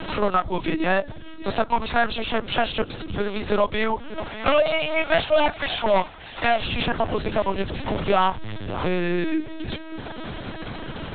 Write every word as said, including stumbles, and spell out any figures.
król na głowie, nie? To tak pomyślałem, że się przeszczep z telewizji zrobił. No i, i wyszło jak wyszło. Ja ściszę ta muzyka, bo mnie to wkurwia. Yy,